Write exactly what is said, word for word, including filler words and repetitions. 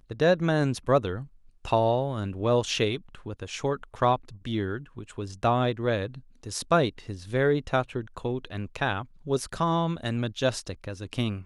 The dead man's brother, tall and well-shaped, with a short-cropped beard which was dyed red, despite his very tattered coat and cap, was calm and majestic as a king.